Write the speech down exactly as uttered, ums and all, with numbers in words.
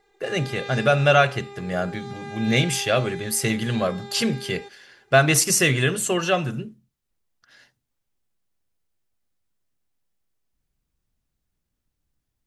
Dedin ki hani ben merak ettim yani bu, bu, bu neymiş ya, böyle benim sevgilim var, bu kim ki? Ben bir eski sevgililerimi soracağım dedin.